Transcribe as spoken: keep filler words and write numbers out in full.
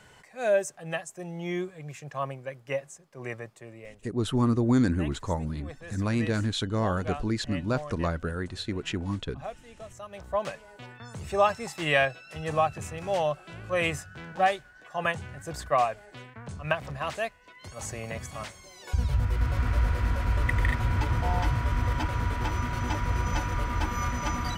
occurs, and that's the new ignition timing that gets delivered to the engine. It was one of the women who was calling, and laying down his cigar, the policeman left the library to see what she wanted. I hope that you got something from it. If you like this video and you'd like to see more, please rate, comment and subscribe. I'm Matt from Haltech, and I'll see you next time.